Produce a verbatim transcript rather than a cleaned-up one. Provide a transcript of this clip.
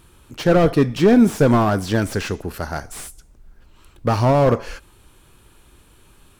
چرا که جنس ما از جنس شکوفه هست. بهار